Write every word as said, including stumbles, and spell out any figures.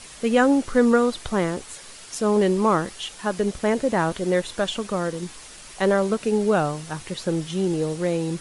The young primrose plants, sown in March, have been planted out in their special garden, and are looking well after some genial rain.